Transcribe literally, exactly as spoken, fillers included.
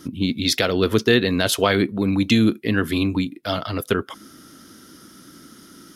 He, he's got to live with it. And that's why when we do intervene, we uh, on a third party,